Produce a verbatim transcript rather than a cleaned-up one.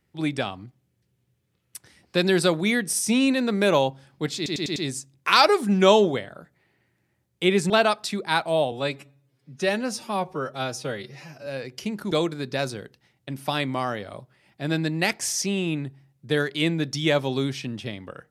dumb. Then there's a weird scene in the middle, which is out of nowhere. It isn't led up to at all. Like Dennis Hopper, uh, sorry, uh, King Koopa go to the desert and find Mario. And then the next scene, they're in the de-evolution chamber.